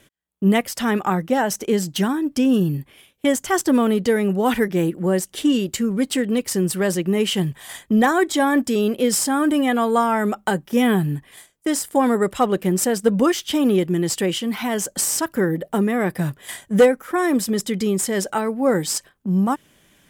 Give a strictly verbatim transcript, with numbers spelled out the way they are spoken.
Next time, our guest is John Dean. His testimony during Watergate was key to Richard Nixon's resignation. Now John Dean is sounding an alarm again. This former Republican says the Bush-Cheney administration has suckered America. Their crimes, Mister Dean says, are worse. Much